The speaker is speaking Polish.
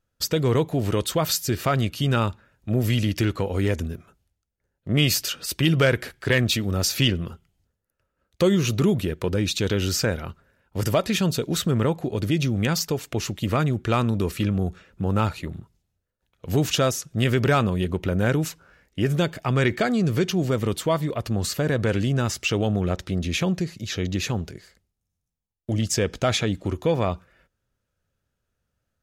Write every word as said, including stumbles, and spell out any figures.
Z tego roku wrocławscy fani kina mówili tylko o jednym. Mistrz Spielberg kręci u nas film. To już drugie podejście reżysera. W dwa tysiące ósmym roku odwiedził miasto w poszukiwaniu planu do filmu Monachium. Wówczas nie wybrano jego plenerów, jednak Amerykanin wyczuł we Wrocławiu atmosferę Berlina z przełomu lat pięćdziesiątych i sześćdziesiątych. Ulice Ptasia i Kurkowa